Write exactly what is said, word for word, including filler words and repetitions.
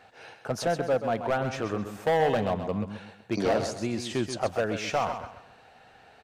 Concerned about my grandchildren falling on them because these shoots are very sharp.